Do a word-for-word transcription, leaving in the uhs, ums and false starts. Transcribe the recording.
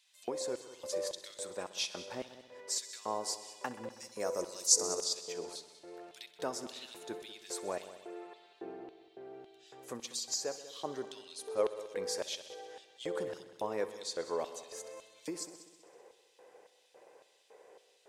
Voiceover artist goes without champagne, cigars, and many other lifestyle essentials. But it doesn't have to be this way. From just seven hundred dollars per recording session, you can help buy a voiceover artist. This